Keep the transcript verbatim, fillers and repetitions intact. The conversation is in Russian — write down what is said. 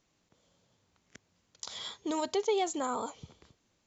ну вот это я знала